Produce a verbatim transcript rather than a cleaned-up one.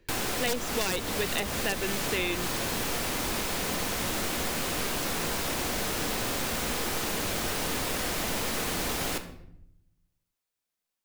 Place white with F seven soon.